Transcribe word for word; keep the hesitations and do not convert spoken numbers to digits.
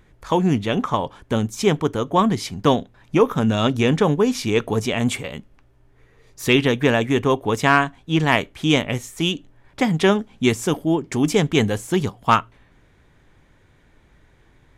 偷运人口等见不得光的行动，有可能严重威胁国际安全。随着越来越多国家依赖 P N S C， 战争也似乎逐渐变得私有化。